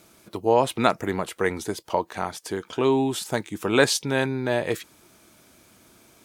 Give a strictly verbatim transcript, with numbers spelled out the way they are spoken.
The Wasp, and that pretty much brings this podcast to a close. Thank you for listening. Uh, if